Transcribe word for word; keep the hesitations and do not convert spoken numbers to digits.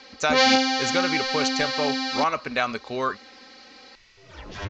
Taki is going to be to push tempo, run up and down the court.